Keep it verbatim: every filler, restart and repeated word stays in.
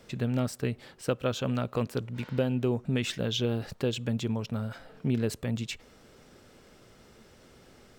siedemnastej zapraszam na koncert Big Bandu. Myślę, że też będzie można mile spędzić